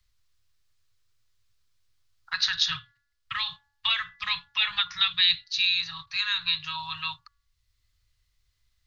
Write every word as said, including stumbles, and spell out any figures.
अच्छा अच्छा। Proper proper मतलब एक चीज होती है ना कि जो लोग